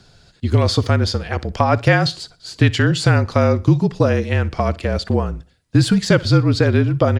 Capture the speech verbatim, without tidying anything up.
You can also find us on Apple Podcasts, Stitcher, SoundCloud, Google Play, and Podcast One. This week's episode was edited by